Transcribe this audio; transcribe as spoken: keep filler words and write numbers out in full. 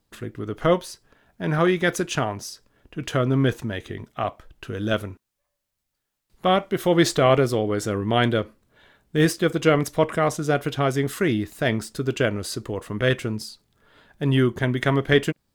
conflict with the popes, and how he gets a chance to turn the myth-making up to eleven. But before we start, as always, a reminder. The History of the Germans podcast is advertising free thanks to the generous support from patrons. And you can become a patron